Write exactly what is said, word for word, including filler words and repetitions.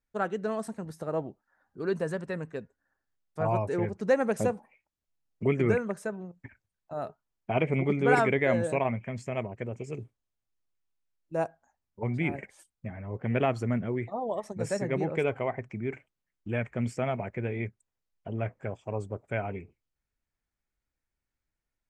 بسرعه جدا، هو اصلا كان بيستغربوا، يقولوا انت ازاي بتعمل كده. فانا اه كنت فهمت. كنت دايما طب بكسبه، كنت جولدبرج، دايما بكسبه. اه. عارف ان وكنت جولدبرج بلعب رجع آه، مصارعه من كام سنه بعد كده اعتزل؟ لا هو مش كبير، عارف. يعني هو كان بيلعب زمان قوي، اه هو اصلا كان بس ساعتها جابوه كبير كده اصلا. كواحد كبير، لعب كام سنه بعد كده ايه، قال لك خلاص بقى كفايه عليه.